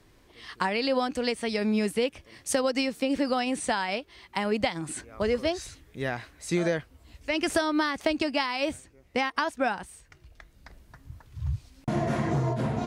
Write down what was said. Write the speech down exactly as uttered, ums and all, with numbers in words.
I really want to listen to your music. So what do you think if we go inside and we dance? Yeah, what do you think? Yeah, see you there. Thank you so much. Thank you, guys. They are House Bros.